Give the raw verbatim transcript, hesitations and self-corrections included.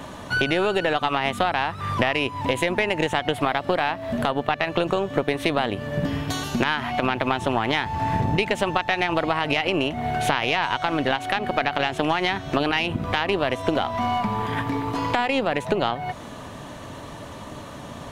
Idewo Gedaloka Maheswara dari S M P Negeri satu Semarapura, Kabupaten Klungkung, Provinsi Bali. Nah, teman-teman semuanya, di kesempatan yang berbahagia ini, saya akan menjelaskan kepada kalian semuanya mengenai tari baris tunggal. Tari baris tunggal